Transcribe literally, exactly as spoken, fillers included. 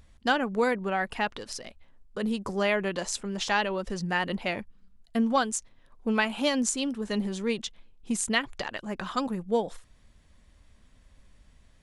Not a word would our captive say, but he glared at us from the shadow of his matted hair, and once, when my hand seemed within his reach, he snapped at it like a hungry wolf.